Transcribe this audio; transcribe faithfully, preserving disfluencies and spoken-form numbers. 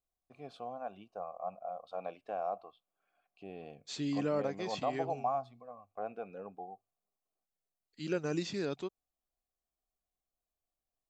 Es que sos analista, an- a- o sea, analista de datos, que Sí, con- la me, verdad me que sí, contá un es poco más así un... para, para entender un poco. Y el análisis de datos